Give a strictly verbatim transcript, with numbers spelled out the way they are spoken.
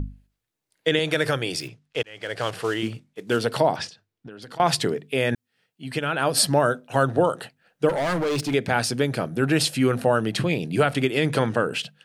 It ain't going to come easy. It ain't going to come free. It, there's a cost. There's a cost to it. And you cannot outsmart hard work. There are ways to get passive income. They're just few and far in between. You have to get income first.